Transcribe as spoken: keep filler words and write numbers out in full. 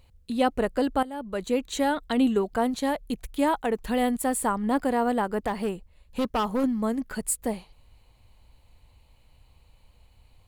या प्रकल्पाला बजेटच्या आणि लोकांच्या इतक्या अडथळ्यांचा सामना करावा लागत आहे हे पाहून मन खचतंय.